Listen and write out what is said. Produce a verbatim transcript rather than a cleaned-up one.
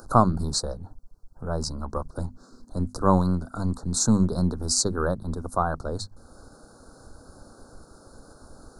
"Come," he said, rising abruptly, and throwing the unconsumed end of his cigarette into the fireplace.